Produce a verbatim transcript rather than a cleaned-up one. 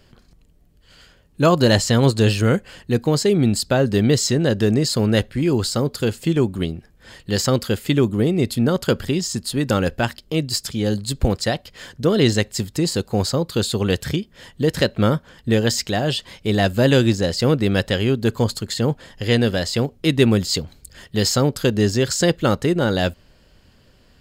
Lors de la séance de juin, le conseil municipal de Messine a donné son appui au centre Philo-Green. Le centre Philo-Green est une entreprise située dans le parc industriel du Pontiac dont les activités se concentrent sur le tri, le traitement, le recyclage et la valorisation des matériaux de construction, rénovation et démolition. Le centre désire s'implanter dans la